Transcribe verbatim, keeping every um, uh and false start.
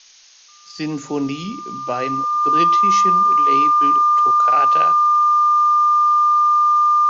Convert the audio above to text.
Sinfonie beim britischen Label Toccata.